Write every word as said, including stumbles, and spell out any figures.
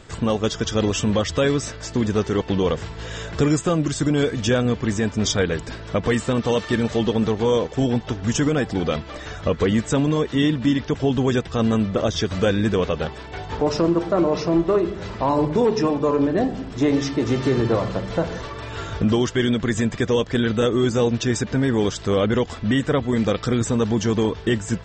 Алгачкы чыгарылышын баштайбыз. Студияда Төрө Кулдоров. Кыргызстан бүрсү күнү жаңы президентин шайлайт. Оппозициянын талапкерин колдогондорго куугунттук күчөгөн айтылууда. Оппозиция муну эл бийликти колдобой жатканын ачык далили деп атады. Ошондуктан ошондой алдоо жолдору менен жеңишке жетели деп атат. Добуш берүүнү президенттикке талапкерлер да өз алдынча эсептемей болушту. А бирок бейтарап уюмдар Кыргызстанда бул жолу экзит